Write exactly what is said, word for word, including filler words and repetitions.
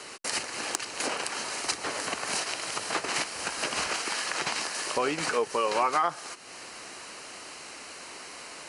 Choinka opalowana.